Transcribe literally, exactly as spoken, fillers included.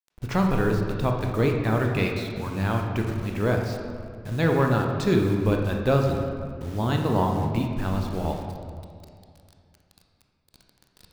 The trumpeters atop the great outer gates were now differently dressed, and there were not two, but a dozen, lined along the deep palace wall.